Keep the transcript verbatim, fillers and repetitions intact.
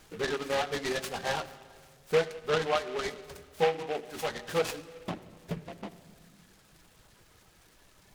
bigger than that, maybe an inch and a half. Thick, very lightweight, foldable, just like a cushion.